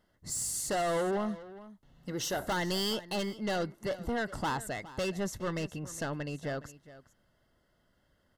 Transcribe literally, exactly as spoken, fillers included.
so it was funny. And no, th- they're a classic. They just were making so many jokes.